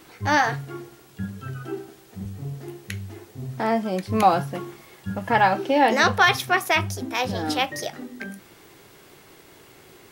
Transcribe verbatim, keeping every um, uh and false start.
Ah. Ah, gente, mostra. O karaokê, olha. Não pode passar aqui, tá, gente? Não. É aqui, ó.